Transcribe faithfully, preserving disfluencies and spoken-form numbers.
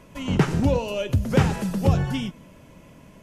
Would, that's what he